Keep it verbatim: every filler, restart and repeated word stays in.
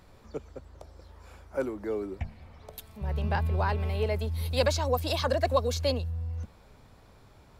حلو الجو ده. وبعدين بقى في الوقعه المنيله دي يا باشا، هو في ايه حضرتك وغوشتني؟